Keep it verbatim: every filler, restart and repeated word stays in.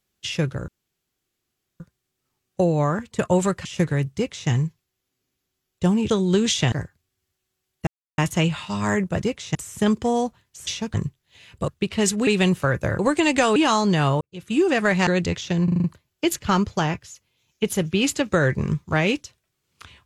sugar. Or to overcome sugar addiction, don't eat solution. That's a hard addiction. Simple sugar. But because we even further, we're going to go, we all know, if you've ever had addiction, it's complex. It's a beast of burden, right?